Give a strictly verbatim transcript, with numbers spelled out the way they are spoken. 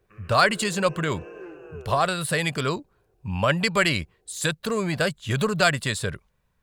దాడి చేసినప్పుడు భారత సైనికులు మండిపడి శత్రువు మీద ఎదురుదాడి చేశారు.